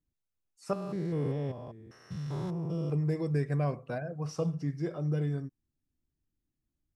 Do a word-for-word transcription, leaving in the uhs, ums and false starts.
सब बंदे को देखना होता है, वो सब चीजें अंदर ही अंदर।